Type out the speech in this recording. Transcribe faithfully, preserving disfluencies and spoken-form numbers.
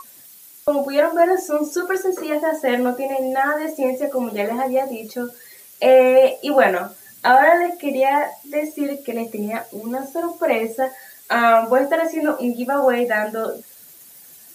Como pudieron ver, son súper sencillas de hacer, no tienen nada de ciencia como ya les había dicho. Eh, y bueno, ahora les quería decir que les tenía una sorpresa. Um, voy a estar haciendo un giveaway dando